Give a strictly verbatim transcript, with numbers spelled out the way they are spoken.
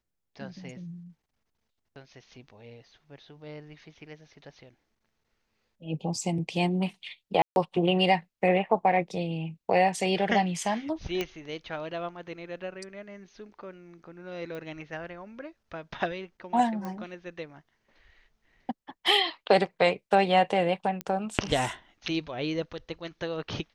Entonces, Mm. entonces sí, pues es súper, súper difícil esa situación. Y pues se entiende. Ya, pues Pili, mira, te dejo para que puedas seguir organizando. Sí, sí, de hecho ahora vamos a tener otra reunión en Zoom con, con uno de los organizadores hombres para ver cómo hacemos Ah, con ese tema. perfecto, ya te dejo Ya, entonces. sí, pues ahí después te cuento qué,